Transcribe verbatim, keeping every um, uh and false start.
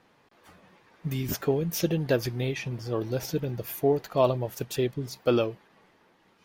These coincident designations are listed in the fourth column of the tables below.